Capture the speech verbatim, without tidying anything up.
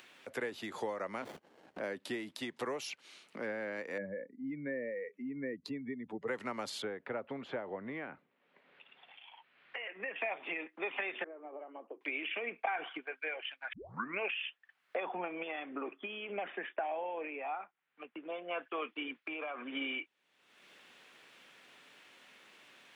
τρέχει η χώρα μας και η Κύπρος είναι, είναι κίνδυνοι που πρέπει να μας κρατούν σε αγωνία. Ε, δεν, θα, δεν θα ήθελα να δραματοποιήσω. Υπάρχει βεβαίως ένας κίνδυνος. Έχουμε μια εμπλοκή. Είμαστε στα όρια με την έννοια το ότι οι πύραυλοι